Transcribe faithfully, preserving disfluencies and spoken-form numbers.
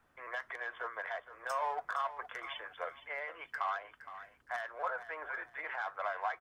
mechanism. It had no complications of any kind. And one of the things that it did have that I liked